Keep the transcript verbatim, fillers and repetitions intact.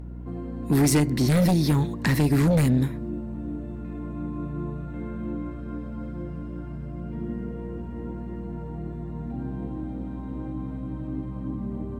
Vous êtes bienveillant avec vous-même.